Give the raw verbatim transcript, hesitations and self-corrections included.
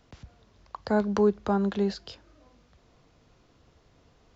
как будет по английски